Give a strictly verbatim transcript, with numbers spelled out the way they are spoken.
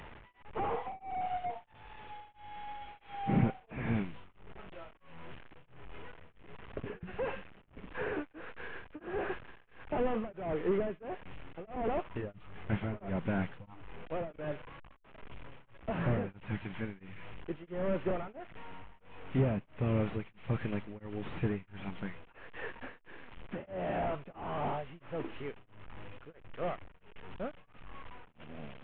I love that dog. Are you guys there? Hello, hello? Yeah. I finally got back. What up, man? Sorry, that took infinity. Did you hear what's going on there? Yeah, I thought I was like fucking like Werewolf City or something. Damn, dog, he's so cute. Good dog. Huh?